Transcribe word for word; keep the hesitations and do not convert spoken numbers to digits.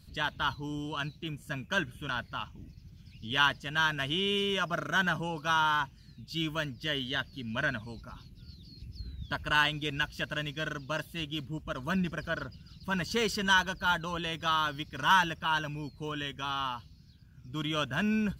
जाता हूँ, अंतिम संकल्प सुनाता हूँ। याचना नहीं अब रन होगा, जीवन जय या कि मरण होगा। टकराएंगे नक्षत्र निगर, बरसेगी भू पर वन्य प्रकर, फन शेष नाग का डोलेगा, विकराल काल मुंह खोलेगा। दुर्योधन